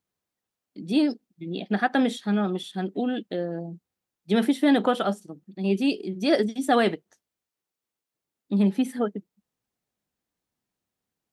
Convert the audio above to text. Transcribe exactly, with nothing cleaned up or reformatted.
دي يعني إحنا حتى مش هن مش هنقول آآ دي ما فيش فيها نقاش أصلًا، هي دي دي دي ثوابت. يعني في ثوابت.